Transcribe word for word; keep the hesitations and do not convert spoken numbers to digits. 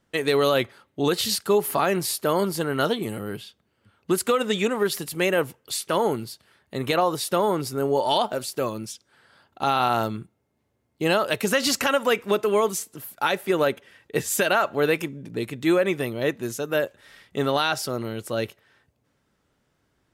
They were like, well, let's just go find stones in another universe. Let's go to the universe that's made of stones and get all the stones, and then we'll all have stones. Um, you know, because that's just kind of like what the world is, I feel like, is set up, where they could they could do anything, right? They said that in the last one, where it's like,